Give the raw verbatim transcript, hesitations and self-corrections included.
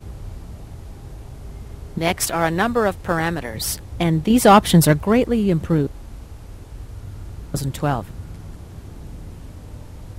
Next are a number of parameters, and these options are greatly improved in two thousand twelve.